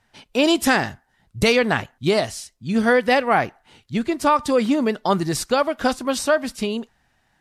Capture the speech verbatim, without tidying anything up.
Anytime, day or night. Yes, you heard that right. You can talk to a human on the Discover customer service team